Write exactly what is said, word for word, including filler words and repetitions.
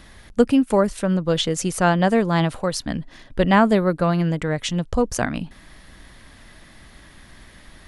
Looking forth from the bushes, he saw another line of horsemen, but now they were going in the direction of Pope's army.